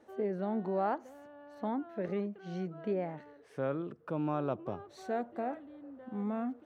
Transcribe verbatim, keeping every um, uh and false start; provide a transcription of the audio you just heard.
Ces angoisses sont frigidaires. Seul comme un lapin. Chacun main